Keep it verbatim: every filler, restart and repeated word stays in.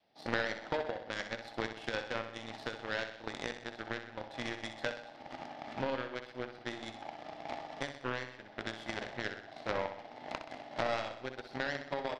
samarium cobalt magnets, which uh, John Bedini says were actually in his original T U V test motor, which was the inspiration for this unit here. So uh, with the samarium cobalt